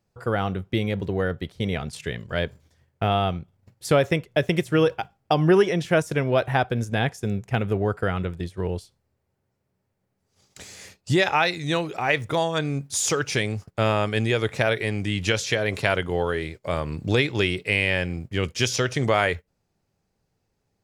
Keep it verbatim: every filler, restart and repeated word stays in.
workaround of being able to wear a bikini on stream, right? Um, so I think I think it's really I'm really interested in what happens next and kind of the workaround of these rules. Yeah, I you know I've gone searching um, in the other cat in the just chatting category um, lately, and you know just searching by